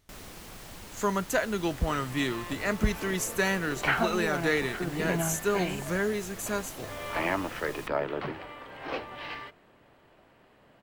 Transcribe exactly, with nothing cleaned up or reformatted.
From a technical point of view, the M P three standard is completely outdated, and yet it's still very successful. I am afraid to die, Libby.